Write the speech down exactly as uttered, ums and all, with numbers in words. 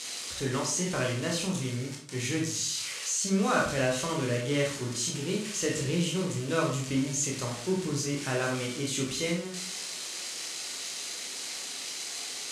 lancé par les Nations Unies jeudi. Six mois après la fin de la guerre au Tigré, cette région du nord du pays s'étant opposée à l'armée éthiopienne,